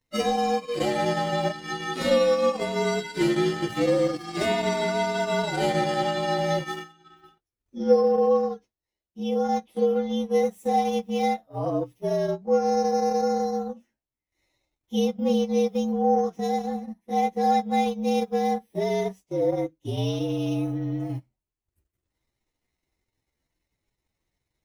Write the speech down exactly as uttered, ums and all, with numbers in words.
Lord, you are truly the Saviour of the world. Give me living water, that I may never thirst again.